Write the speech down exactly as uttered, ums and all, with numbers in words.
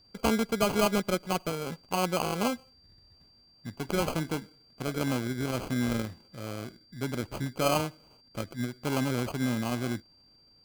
Tam by teda žiadne prekvapenie, alebo áno? Pokiaľ som to programové vyhlásenie e, dobre čítal, tak podľa môjho osobného názoru